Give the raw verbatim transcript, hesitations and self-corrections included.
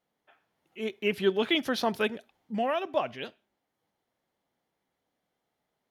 If you're looking for something more on a budget